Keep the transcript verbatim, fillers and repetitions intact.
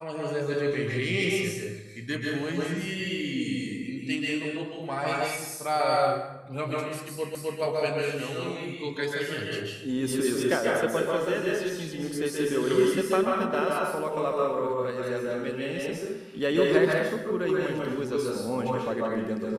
uma reserva de emergência e depois ir entendendo um pouco mais para realmente conseguir botar o pé no chão e colocar isso adiante. Isso, isso. Cara, você pode fazer desses quinze mil que você recebeu aí, você paga um pedaço, coloca lá para a reserva de emergência e aí o resto procura aí umas duas ações que paga dividendo